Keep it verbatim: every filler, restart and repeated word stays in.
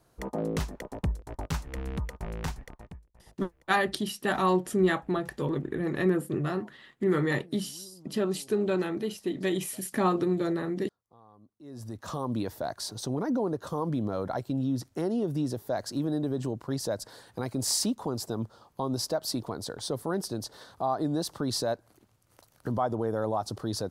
Belki işte altın yapmak da olabilir. Yani en azından bilmiyorum ya, iş çalıştığım dönemde işte ve işsiz kaldığım dönemde is the combi effects. So when I go into combi mode, I can use any of these effects, even individual presets, and I can sequence them on the step sequencer. So for instance, uh, in this preset, and by the way, there are lots of presets